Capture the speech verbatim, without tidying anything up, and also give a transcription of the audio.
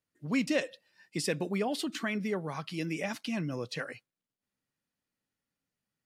We did. He said, but we also trained the Iraqi and the Afghan military.